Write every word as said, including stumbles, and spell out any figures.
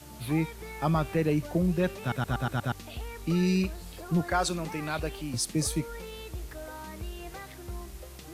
ver a matéria aí com detalhe. E no caso não tem nada que especificar